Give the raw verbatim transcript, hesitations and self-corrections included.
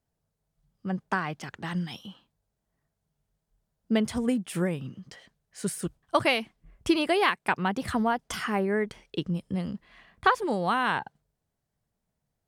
มันตายจากด้านไหน mentally drained สุดๆโอเคทีนี้ก็อยากกลับมาที่คำว่า tired อีกนิดนึงถ้าสมมติว่า